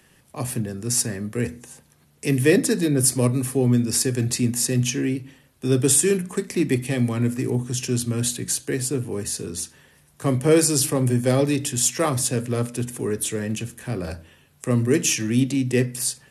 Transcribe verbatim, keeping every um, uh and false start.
often in the same breath. Invented in its modern form in the seventeenth century, the bassoon quickly became one of the orchestra's most expressive voices. Composers from Vivaldi to Strauss have loved it for its range of color, from rich, reedy depths